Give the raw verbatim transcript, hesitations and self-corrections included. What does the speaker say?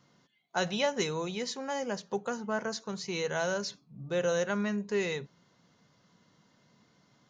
A día de hoy es una de las pocas barras consideradas verdaderamente